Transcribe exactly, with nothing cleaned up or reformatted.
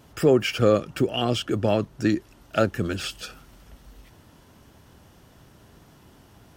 approached her to ask about the alchemist.